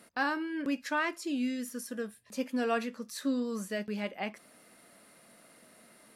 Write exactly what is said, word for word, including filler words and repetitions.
Um, we tried to use the sort of technological tools that we had access